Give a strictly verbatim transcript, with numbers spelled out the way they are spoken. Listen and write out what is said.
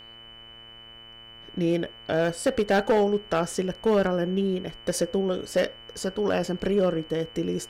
niin se pitää kouluttaa sille koiralle niin, että se, tule, se, se tulee sen prioriteettilistan